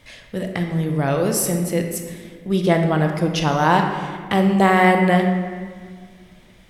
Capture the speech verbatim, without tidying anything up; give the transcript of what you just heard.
with Emily Rose, since it's weekend one of Coachella. And then